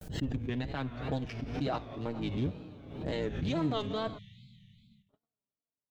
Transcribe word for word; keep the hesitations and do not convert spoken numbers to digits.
Şimdi Mehmet abi konuştuk diye aklıma geliyor. Ee, bir yandan da